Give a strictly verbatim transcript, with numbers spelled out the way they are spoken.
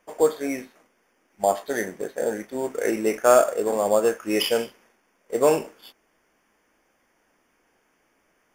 Of course, he is master in this. ঋতুর এই লেখা এবং আমাদের ক্রিয়েশন এবং